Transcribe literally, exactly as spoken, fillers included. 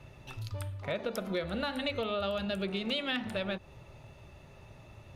Kayak tetap gue menang ini kalau lawannya begini mah, temen.